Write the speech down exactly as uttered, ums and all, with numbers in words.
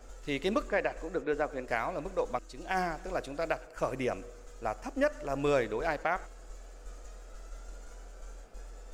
Thì cái mức cài đặt cũng được đưa ra khuyến cáo là mức độ bằng chứng A, tức là chúng ta đặt khởi điểm là thấp nhất là mười đối iPad.